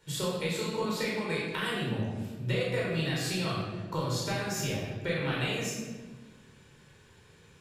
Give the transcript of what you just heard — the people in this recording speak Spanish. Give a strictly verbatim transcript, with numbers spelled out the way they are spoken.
So, es un consejo de ánimo, determinación, constancia, permanencia.